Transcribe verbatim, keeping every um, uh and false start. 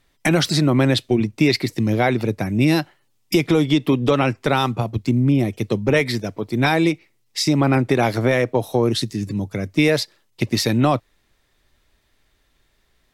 Ενώ στις Ηνωμένες Πολιτείες και στη Μεγάλη Βρετανία η εκλογή του Ντόναλντ Τραμπ από τη μία και το Brexit από την άλλη σήμαναν τη ραγδαία υποχώρηση της δημοκρατίας και της ενότητας.